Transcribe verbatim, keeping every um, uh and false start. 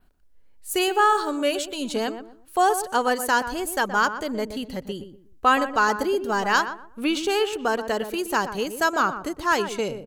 સેવા હંમેશની જેમ ફર્સ્ટ અવર સાથે સમાપ્ત નથી થતી, પણ પાદરી દ્વારા વિશેષ બરતરફી સાથે સમાપ્ત થાય છે.